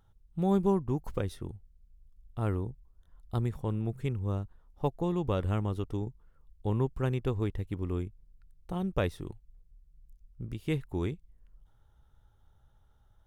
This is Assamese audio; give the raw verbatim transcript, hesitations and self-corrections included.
মই বৰ দুখ পাইছোঁ আৰু আমি সন্মুখীন হোৱা সকলো বাধাৰ মাজতো অনুপ্ৰাণিত হৈ থাকিবলৈ টান পাইছোঁ, বিশেষকৈ